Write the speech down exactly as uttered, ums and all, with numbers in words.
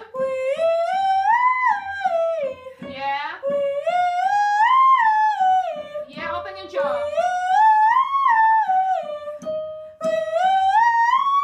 Yeah. Yeah, open your jaw.